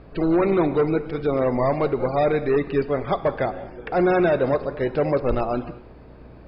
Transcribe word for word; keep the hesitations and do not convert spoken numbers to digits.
tun wannan gwamnati ta janar Muhammadu Buhari da yake son haɓaka ƙanana da matsakaitan masana'antu